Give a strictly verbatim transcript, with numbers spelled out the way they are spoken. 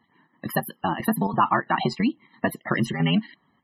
accessible dot art dot history. That's her Instagram name.